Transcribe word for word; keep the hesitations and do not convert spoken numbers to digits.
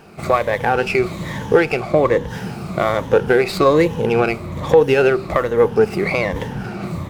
fly back out at you, or you can hold it, uh, but very slowly, and you want to hold the other part of the rope with your hand.